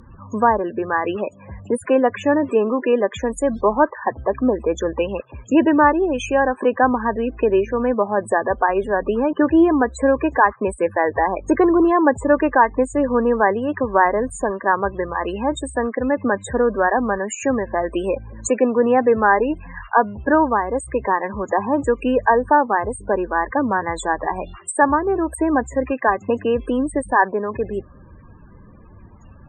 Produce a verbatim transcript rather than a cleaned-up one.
Viral बीमारी है जिसके लक्षण डेंगू के लक्षण से बहुत हद तक मिलते जुलते हैं। ये बीमारी एशिया और अफ्रीका महाद्वीप के देशों में बहुत ज्यादा पाई जाती है क्योंकि ये मच्छरों के काटने से फैलता है। चिकनगुनिया मच्छरों के काटने से होने वाली एक वायरल संक्रामक बीमारी है जो संक्रमित मच्छरों द्वारा मनुष्यों में फैलती है। चिकनगुनिया बीमारी अब्रो वायरस के कारण होता है जो कि अल्फा वायरस परिवार का माना जाता है। सामान्य रूप से मच्छर के काटने के तीन से सात दिनों के भीतर